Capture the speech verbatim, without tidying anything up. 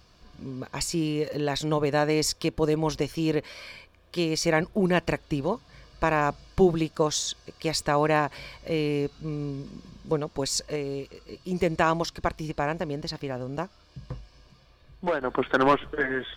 así las novedades que podemos decir que serán un atractivo para públicos que hasta ahora eh, bueno, pues eh, intentábamos que participaran también de esa Firaronda? Bueno, pues tenemos, eh,